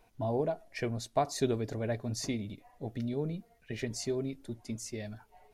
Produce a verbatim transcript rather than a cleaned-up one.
Ma ora c'è uno spazio dove troverai consigli, opinioni, recensioni tutti insieme.